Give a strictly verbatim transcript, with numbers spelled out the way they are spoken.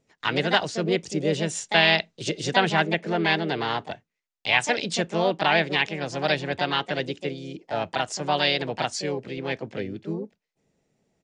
A mně teda osobně přijde, že, jste, že, že tam žádný takové jméno nemáte. Já jsem i četl právě v nějakých rozhovorech, že vy tam máte lidi, kteří uh, pracovali nebo pracují přímo jako pro YouTube.